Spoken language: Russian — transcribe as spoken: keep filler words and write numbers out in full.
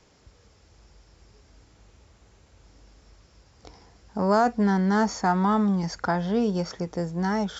ладно на сама мне скажи если ты знаешь